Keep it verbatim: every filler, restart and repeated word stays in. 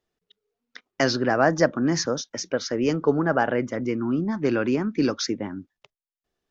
Els gravats japonesos es percebien com una barreja genuïna de l'Orient i l'Occident.